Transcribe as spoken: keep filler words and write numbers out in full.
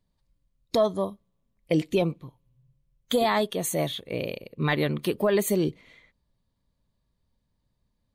todo el tiempo. ¿Qué hay que hacer, eh, Marion? ¿Qué, ¿Cuál es el,